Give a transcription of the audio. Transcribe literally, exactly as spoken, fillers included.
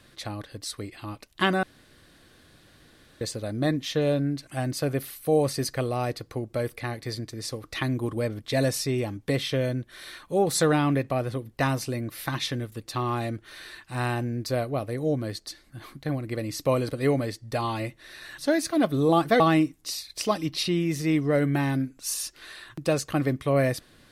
childhood sweetheart Anna, just that I mentioned. And so the forces collide to pull both characters into this sort of tangled web of jealousy, ambition, all surrounded by the sort of dazzling fashion of the time. And, uh, well, they almost, I don't want to give any spoilers, but they almost die. So it's kind of light, very light, slightly cheesy romance. It does kind of employ a